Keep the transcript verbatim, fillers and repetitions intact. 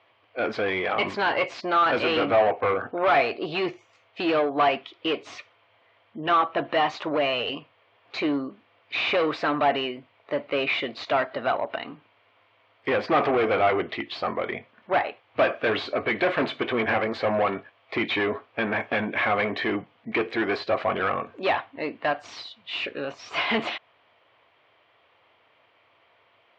as a um, it's not it's not as a, a developer, right? You feel like it's not the best way to show somebody that they should start developing. Yeah, it's not the way that I would teach somebody. Right. But there's a big difference between having someone teach you and and having to get through this stuff on your own. Yeah, that's sure. That's